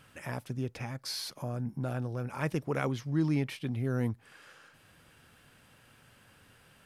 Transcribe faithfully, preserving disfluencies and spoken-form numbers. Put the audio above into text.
after the attacks on nine eleven. I think what I was really interested in hearing